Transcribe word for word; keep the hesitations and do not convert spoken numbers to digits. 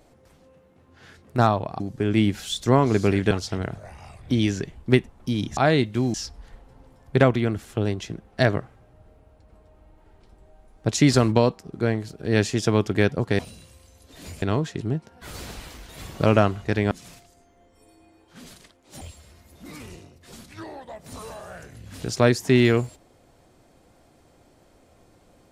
Now, I believe, strongly believe that Samira. Easy. With ease. I do this without even flinching. Ever. But she's on bot. Going... Yeah, she's about to get... Okay. You know, she's mid. Well done. Getting up. Just lifesteal.